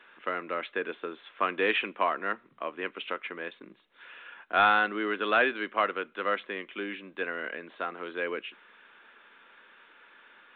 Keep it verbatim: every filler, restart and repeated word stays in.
confirmed our status as foundation partner of the Infrastructure Masons. And we were delighted to be part of a diversity inclusion dinner in San Jose, which